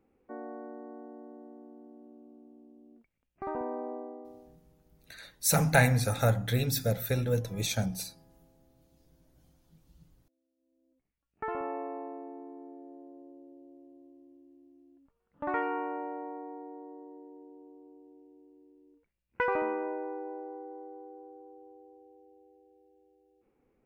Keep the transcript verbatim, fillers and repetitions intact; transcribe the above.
Sometimes her dreams were filled with visions.